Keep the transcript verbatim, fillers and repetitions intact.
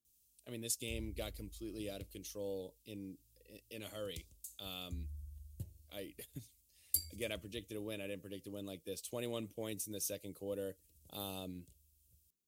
I mean, this game got completely out of control in in a hurry. Um, I again, I predicted a win. I didn't predict a win like this. twenty-one points in the second quarter. Um,